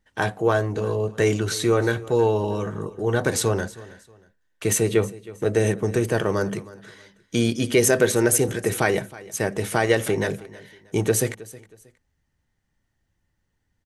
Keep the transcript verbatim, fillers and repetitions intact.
a cuando te ilusionas por una persona, qué sé yo, pues, desde el punto de vista romántico, y, y que esa persona siempre te falla, o sea, te falla al final. Y entonces